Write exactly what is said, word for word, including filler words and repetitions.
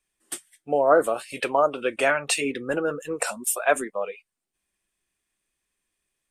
Moreover, he demanded a guaranteed minimum income for everybody.